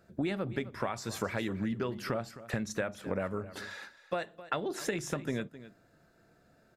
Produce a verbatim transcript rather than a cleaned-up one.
We have a big process for how you rebuild trust, ten steps, whatever. But I will say something that